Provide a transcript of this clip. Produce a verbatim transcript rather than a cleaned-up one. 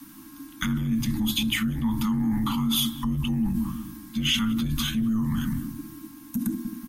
Elle a été constituée notamment grâce aux dons des chefs des tribus eux-mêmes.